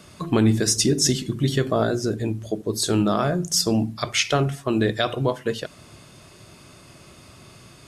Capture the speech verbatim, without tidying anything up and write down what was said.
und manifestiert sich üblicherweise in proportional zum Abstand von der Erdoberfläche.